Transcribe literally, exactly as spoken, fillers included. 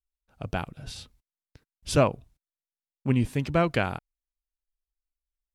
about us. So, when you think about God,